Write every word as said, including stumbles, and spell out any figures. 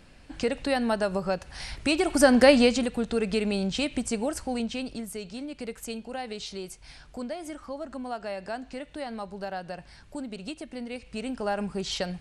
Керек туянмада вғыт. Педер Кузанга ежелі культуры герменінче Пятигорск хулинчен илзегилне керексен кура вешлет. Кундай зір хывыр гымалагаяган керек туянма бұлдарадыр. Куны берге тепленрек пирин кыларым хыщын.